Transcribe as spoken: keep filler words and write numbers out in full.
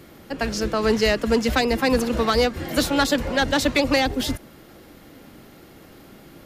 Także to będzie, to będzie fajne, fajne zgrupowanie. Zresztą nasze, nasze piękne Jakuszyce.